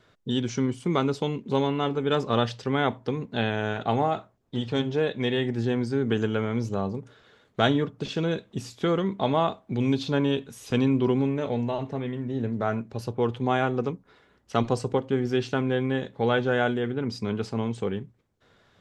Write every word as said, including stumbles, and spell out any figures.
İyi düşünmüşsün. Ben de son zamanlarda biraz araştırma yaptım. Ee, ama ilk önce nereye gideceğimizi belirlememiz lazım. Ben yurt dışını istiyorum ama bunun için hani senin durumun ne ondan tam emin değilim. Ben pasaportumu ayarladım. Sen pasaport ve vize işlemlerini kolayca ayarlayabilir misin? Önce sana onu sorayım.